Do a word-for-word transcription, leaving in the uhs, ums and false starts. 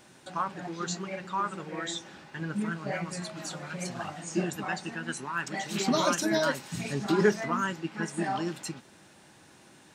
Pop the horse, look at the car for the horse, and in the final analysis with Survive tonight. Theater's the best because it's live, which is Survive tonight. And theater thrives because we live together.